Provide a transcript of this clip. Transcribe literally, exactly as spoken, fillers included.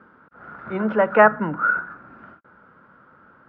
In la Capm